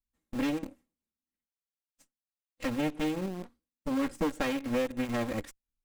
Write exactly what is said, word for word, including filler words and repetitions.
bring everything towards the side where we have access.